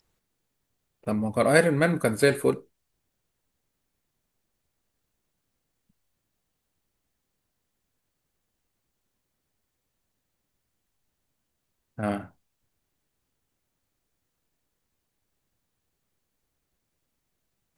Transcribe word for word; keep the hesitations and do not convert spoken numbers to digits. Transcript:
طب ما كان ايرون مان كان زي الفل. اه.